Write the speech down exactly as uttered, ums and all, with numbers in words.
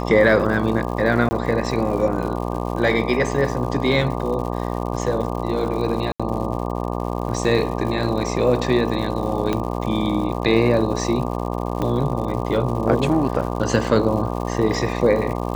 que era una mina, era una mujer así como con la que quería salir hace mucho tiempo. O sea, yo creo que tenía como, no sé, tenía como dieciocho, ella tenía como veintitrés, algo así, más o menos, como veintidós. Ah, chuta. Entonces fue como, sí, se fue